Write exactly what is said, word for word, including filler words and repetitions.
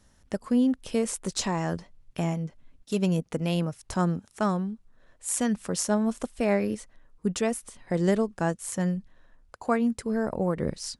The queen kissed the child and, giving it the name of Tom Thumb, sent for some of the fairies, who dressed her little godson according to her orders.